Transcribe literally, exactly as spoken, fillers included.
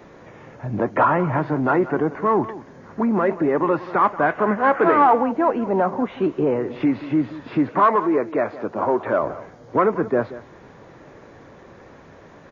And the guy has a knife at her throat. We might be able to stop that from happening. Oh, we don't even know who she is. She's she's she's probably a guest at the hotel. One of the desk...